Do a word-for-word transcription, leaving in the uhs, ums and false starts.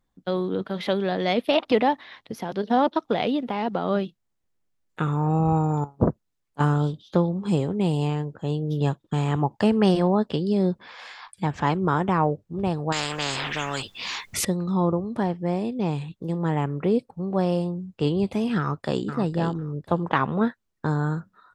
Ừ, thật sự là lễ phép chưa đó. Tôi sợ tôi thớ thất lễ với người ta á bà ơi. Ồ, ờ, tôi cũng hiểu nè, thì Nhật mà một cái mail á kiểu như là phải mở đầu cũng đàng hoàng nè, rồi xưng hô đúng vai vế nè, nhưng mà làm riết cũng quen, kiểu như thấy họ kỹ là do mình tôn trọng á. Ờ.